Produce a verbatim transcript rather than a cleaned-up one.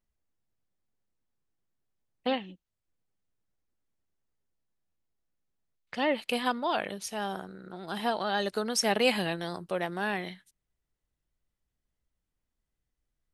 Claro, claro, es que es amor, o sea, no es a, a lo que uno se arriesga, ¿no? Por amar.